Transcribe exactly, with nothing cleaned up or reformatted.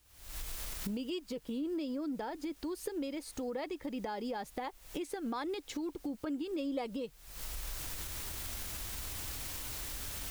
मिगी जकीन नेईं होंदा जे तुस मेरे स्टोरै दी खरीदारी आस्तै इस मान्य छूट कूपन गी नेईं लैगे।